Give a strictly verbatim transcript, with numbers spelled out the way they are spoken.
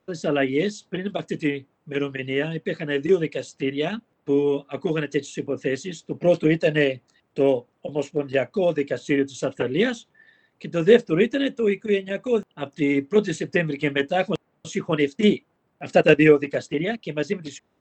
αλλαγές πριν από αυτή τη ημερομηνία υπήρχαν δύο δικαστήρια που ακούγανε τέτοιες υποθέσεις. Το πρώτο ήταν το Ομοσπονδιακό Δικαστήριο της Αυστραλίας και το δεύτερο ήταν το οικογενειακό. Από την πρώτη Σεπτέμβρη και μετά έχουν συγχωνευτεί αυτά τα δύο δικαστήρια και μαζί με τις